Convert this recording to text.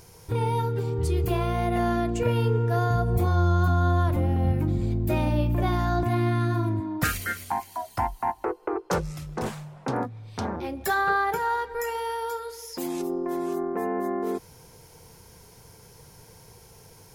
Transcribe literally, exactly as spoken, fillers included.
To get a drink of water, they fell down and got a bruise.